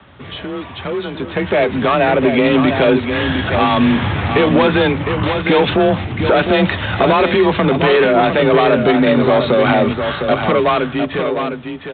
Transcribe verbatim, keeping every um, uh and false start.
chosen to take that gun out of the game because um, it wasn't skillful. So I think a lot of people from the beta, I think a lot of big names also have, have put a lot of detail, a lot of detail.